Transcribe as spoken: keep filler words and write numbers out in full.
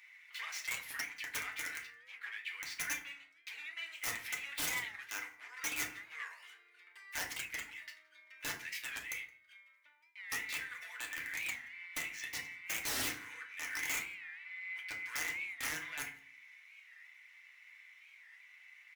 Plus, Steve framed your contract. You could enjoy streaming, gaming, and video chatting without a worry in the world. That's convenient. That's Xfinity. Enter ordinary. Exit extraordinary. With the brand new Cadillac.